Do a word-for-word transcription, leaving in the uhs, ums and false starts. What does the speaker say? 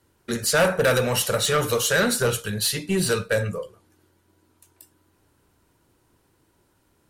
Utilitzat per a demostracions docents dels principis del pèndol.